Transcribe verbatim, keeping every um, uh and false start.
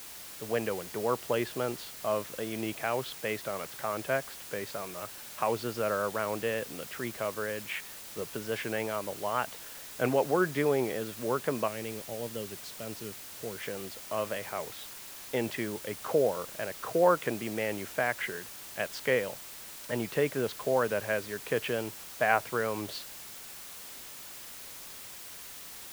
the window and door placements of a unique house based on its context, based on the houses that are around it and the tree coverage, the positioning on the lot. And what we're doing is we're combining all of those expensive portions of a house into a core, and a core can be manufactured at scale. And you take this core that has your kitchen, bathrooms,